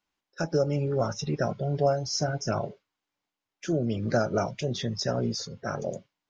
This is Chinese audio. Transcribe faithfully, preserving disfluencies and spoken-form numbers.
它得名于瓦西里岛东端虾角著名的老证券交易所大楼。